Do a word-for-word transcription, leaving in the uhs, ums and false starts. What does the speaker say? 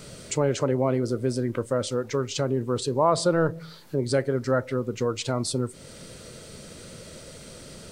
twenty twenty-one, he was a visiting professor at Georgetown University Law Center and executive director of the Georgetown Center